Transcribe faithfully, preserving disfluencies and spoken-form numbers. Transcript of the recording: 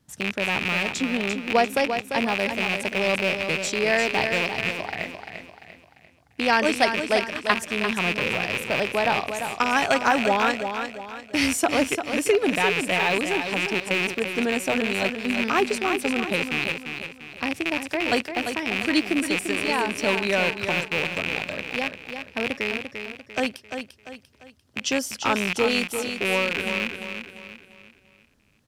asking for that much. Mm-hmm. What's like What's another like, thing that's like a little bit bitchier that you're looking for? Beyond just like, like, like, like asking me how my day was, but like what else? I like I want, I want so, like so, this is even bad to say. I always like hesitate to say this, but it's the Minnesota me. Like mm-hmm. I just want someone to pay for me. I think that's great. Like that's like fine. pretty consistently yeah, until yeah, we are yeah, comfortable with one another. Yeah, yeah, I would agree. I would agree. Like like like like just, just on dates, on dates or. or